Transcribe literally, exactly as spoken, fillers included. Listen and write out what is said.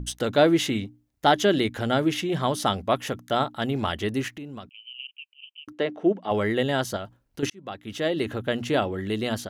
पुस्तकाविशीं, ताच्या लेखनाविशीं हांव सांगपाक शकतां आनी म्हाजे दिश्टीन म्हाका तें खूब आवडलेलें आसा, तशीं बाकीच्याय लेखकांचीं आवडलेलीं आसा.